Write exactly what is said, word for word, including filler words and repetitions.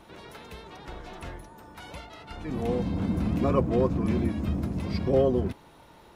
Na работу или в школу.